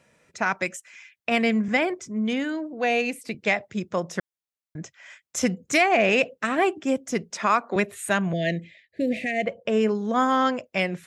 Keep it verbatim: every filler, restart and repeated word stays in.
topics and invent new ways to get people to respond. Today, I get to talk with someone who had a long and